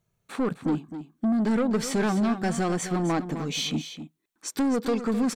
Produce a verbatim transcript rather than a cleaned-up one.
Фортни, но дорога все равно оказалась выматывающей. Стоило только выскочить